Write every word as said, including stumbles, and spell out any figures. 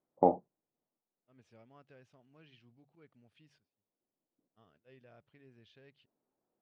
Oh. Non, mais c'est vraiment intéressant. Moi, j'y joue beaucoup avec mon fils aussi. Hein. Là, il a appris les échecs.